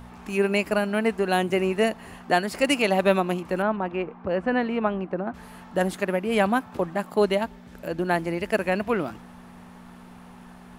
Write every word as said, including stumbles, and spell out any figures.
තීරණය කරන්න ඕනේ දුලාංජනීද ධනුෂ්කද කියලා. හැබැයි මම හිතනවා මගේ පර්සනලි මම හිතනවා ධනුෂ්කට වැඩිය යමක් පොඩ්ඩක් හෝ දෙයක් දුලාංජනීට කරගන්න පුළුවන්.